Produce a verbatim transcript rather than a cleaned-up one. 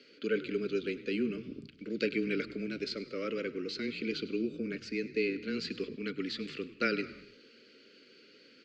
altura del kilómetro treinta y uno, ruta que une las comunas de Santa Bárbara con Los Ángeles, se produjo un accidente de tránsito, una colisión frontal